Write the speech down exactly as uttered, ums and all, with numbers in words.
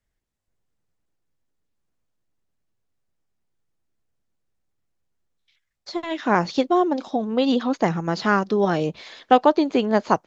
ใช่ค่ะคิดว่ามันคงไม่ดีเท่าแสงธรรมชาติด้วยแล้วก็จริงๆนะสัตว์